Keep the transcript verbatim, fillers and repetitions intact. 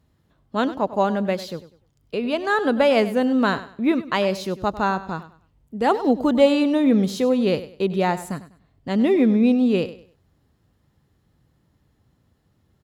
Wɔn kɔkɔɔ no bɛhyew. Ewie na no bɛyɛ zen ma wim ayɛ hyew papaapa. Dam mukuda yi no wim hyew yɛ aduasa, na no wim win yɛ